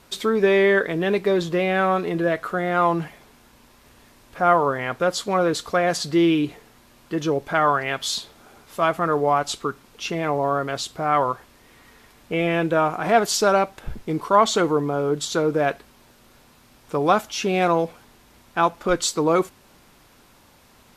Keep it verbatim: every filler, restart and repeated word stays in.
through there, and then it goes down into that crown power amp. That's one of those Class D digital power amps, five hundred watts per channel R M S power. And uh, I have it set up in crossover mode so that the left channel outputs the low